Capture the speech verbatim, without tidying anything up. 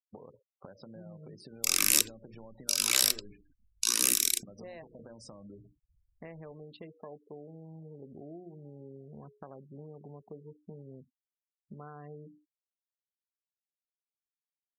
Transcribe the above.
Bora. Foi essa minha, uhum. foi esse meu, meu janta de ontem e almoço de hoje. Mas eu é. não tô compensando. É, realmente aí faltou um legume, uma saladinha, alguma coisa assim. Mas